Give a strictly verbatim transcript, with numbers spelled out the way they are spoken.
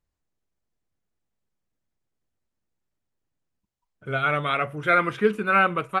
لا انا ما اعرفوش. انا مشكلتي ان انا لما بدفع